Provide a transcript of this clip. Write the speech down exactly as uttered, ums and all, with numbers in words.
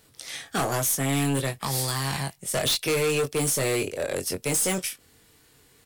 Olá, Sandra. Olá. Sabes que eu pensei, eu penso sempre